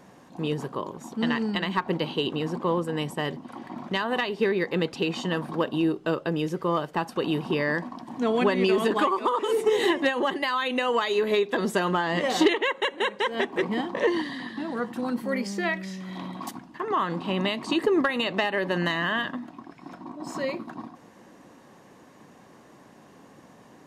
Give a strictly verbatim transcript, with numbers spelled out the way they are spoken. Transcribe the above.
musicals, mm. and I and I happen to hate musicals, and they said, now that I hear your imitation of what you a, a musical, if that's what you hear no when you musicals, like then what, now I know why you hate them so much. Yeah, exactly. Yeah. Well, we're up to one forty-six. Come on, K-Mix, you can bring it better than that. We'll see.